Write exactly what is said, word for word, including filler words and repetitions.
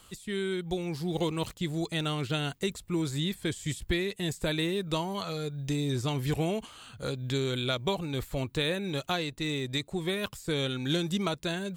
Messieurs, bonjour. Au Nord Kivu, un engin explosif suspect installé dans euh, des environs euh, de la borne Fontaine a été découvert ce lundi matin